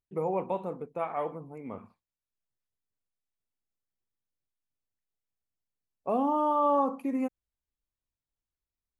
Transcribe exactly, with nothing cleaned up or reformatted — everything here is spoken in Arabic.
يبقى هو البطل بتاع اوبنهايمر. اه كيليان.